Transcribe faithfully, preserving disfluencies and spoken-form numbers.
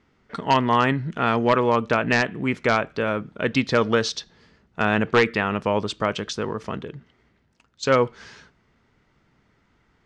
online, uh, waterlog dot net, we've got uh, a detailed list uh, and a breakdown of all those projects that were funded. So